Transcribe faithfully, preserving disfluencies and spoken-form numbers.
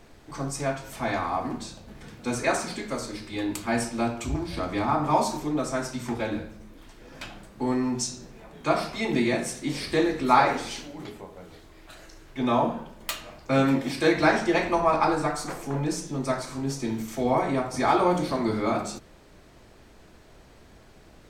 Konzert Feierabend. Das erste Stück, was wir spielen, heißt La Trucha. Wir haben herausgefunden, das heißt die Forelle. Und das spielen wir jetzt. Ich stelle gleich... Genau. Ähm, ich stelle gleich direkt nochmal alle Saxophonisten und Saxophonistinnen vor. Ihr habt sie alle heute schon gehört.